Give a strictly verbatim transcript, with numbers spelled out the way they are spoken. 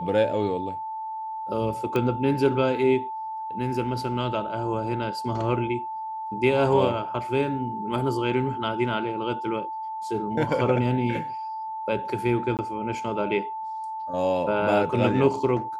برايق قوي والله. آه، فكنا بننزل بقى ايه، ننزل مثلا نقعد على قهوة هنا اسمها هارلي. دي اه. قهوة حرفيا من واحنا صغيرين واحنا قاعدين عليها لغاية دلوقتي، بس مؤخرا يعني بقت كافيه وكده فمبقناش نقعد عليها. اه بقت فكنا غالية. بنخرج.